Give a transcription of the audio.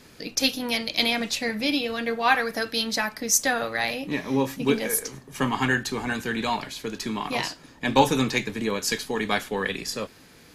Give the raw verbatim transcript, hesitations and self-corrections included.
like taking an, an amateur video underwater without being Jacques Cousteau, right? Yeah, well, with, just... from one hundred to one hundred thirty dollars for the two models. Yeah. And both of them take the video at six forty by four eighty, so